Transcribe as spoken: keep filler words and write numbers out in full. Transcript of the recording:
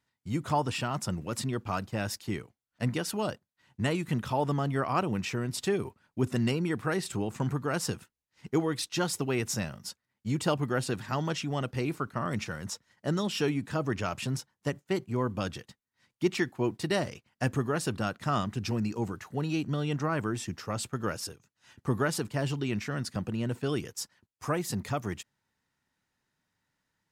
You call the shots on what's in your podcast queue. And guess what? Now you can call them on your auto insurance too with the Name Your Price tool from Progressive. It works just the way it sounds. You tell Progressive how much you want to pay for car insurance, and they'll show you coverage options that fit your budget. Get your quote today at Progressive dot com to join the over twenty-eight million drivers who trust Progressive. Progressive Casualty Insurance Company and Affiliates. Price and coverage.